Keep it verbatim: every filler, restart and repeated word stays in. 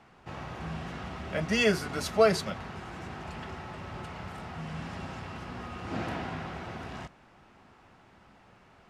And D is the displacement.